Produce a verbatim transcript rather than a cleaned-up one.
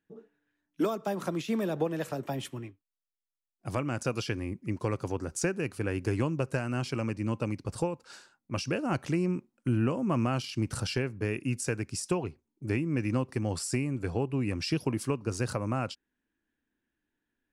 לא אלפיים וחמישים, אלא בוא נלך ל-אלפיים ושמונים. אבל מהצד השני, עם כל הכבוד לצדק ולהיגיון בטענה של המדינות המתפתחות, משבר האקלים לא ממש מתחשב באי צדק היסטורי. ואם מדינות כמו סין והודו ימשיכו לפלוט גזי חממה